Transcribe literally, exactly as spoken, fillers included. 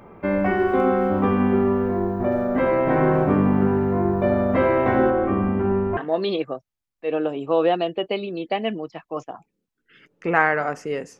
Amo a mis hijos, pero los hijos obviamente te limitan en muchas cosas. Claro, así es.